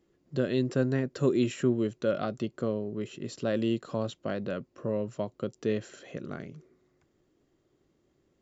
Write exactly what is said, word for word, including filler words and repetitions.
the Internet took issue with the article which is likely caused by the provocative headline